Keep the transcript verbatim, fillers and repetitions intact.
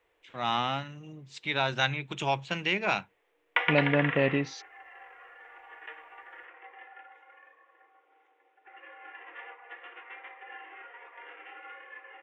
France की राजधानी कुछ ऑप्शन देगा? London, Paris.